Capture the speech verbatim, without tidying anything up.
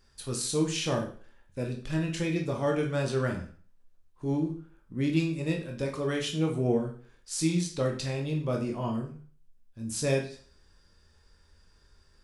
was so sharp that it penetrated the heart of Mazarin, who, reading in it a declaration of war, seized D'Artagnan by the arm and said,